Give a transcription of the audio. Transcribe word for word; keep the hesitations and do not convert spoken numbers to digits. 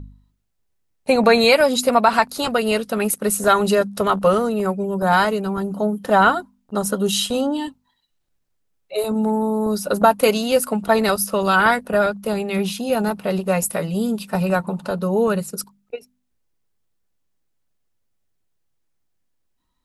Tem o banheiro, a gente tem uma barraquinha banheiro também, se precisar um dia tomar banho em algum lugar e não a encontrar. Nossa duchinha. Temos as baterias com painel solar para ter a energia, né? Para ligar Starlink, carregar computador, essas coisas.